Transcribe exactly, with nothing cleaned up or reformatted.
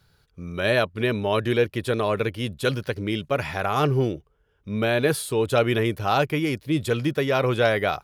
میں اپنے modular kitchen order کی جلد تکمیل پر حیران ہوں۔ میں نے سوچا بھی نہیں تھا کہ یہ اتنی جلدی تیار ہو جائے گا!